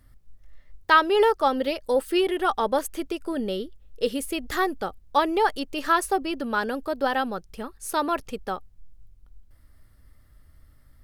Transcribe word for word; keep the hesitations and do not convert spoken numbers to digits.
ତାମିଳକମ୍‌ରେ ଓଫିର୍‌ର ଅବସ୍ଥିତିକୁ ନେଇ ଏହି ସିଦ୍ଧାନ୍ତ ଅନ୍ୟ ଇତିହାସବିଦ୍‌ମାନଙ୍କ ଦ୍ୱାରା ମଧ୍ୟ ସମର୍ଥିତ ।